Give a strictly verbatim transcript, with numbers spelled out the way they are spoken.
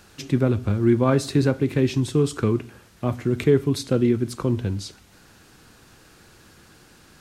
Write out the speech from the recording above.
developer revised his application source code after a careful study of its contents.